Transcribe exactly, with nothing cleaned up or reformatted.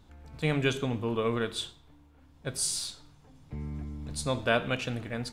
I think I'm just gonna build over it. It's it's not that much in the grand